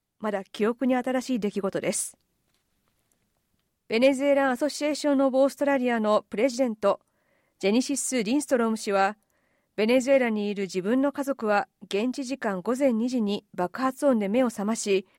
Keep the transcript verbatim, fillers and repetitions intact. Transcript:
まだ記憶に新しい出来事です。ベネズエラン・アソシエーション・オブ・オーストラリアのプレジデント、ジェニシス・リンストロム氏は、ベネズエラにいる自分の家族は現地時間ごぜんにじに爆発音で目を覚まし、